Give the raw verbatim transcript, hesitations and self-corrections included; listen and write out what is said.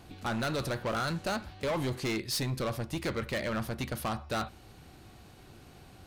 andando a trecentoquaranta è ovvio che sento la fatica, perché è una fatica fatta